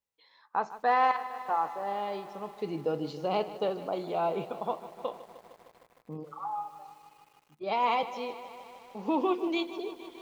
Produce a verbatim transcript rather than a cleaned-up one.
Aspetta, sei, sono più di dodici, sette, sbagliai, otto, nove, dieci, undici